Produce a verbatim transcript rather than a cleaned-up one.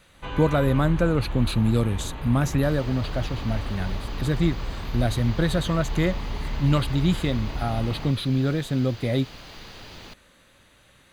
por la demanda de los consumidores, más allá de algunos casos marginales. Es decir, las empresas son las que nos dirigen a los consumidores en lo que hay